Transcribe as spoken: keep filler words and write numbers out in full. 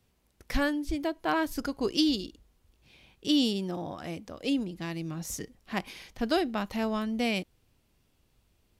感じだったらすごくいいいいの、えーと、意味があります。はい、例えば台湾で